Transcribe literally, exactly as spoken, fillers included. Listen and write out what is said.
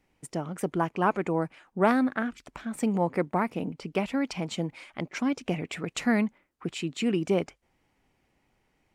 His dogs, a black Labrador, ran after the passing walker barking to get her attention and tried to get her to return, which she duly did.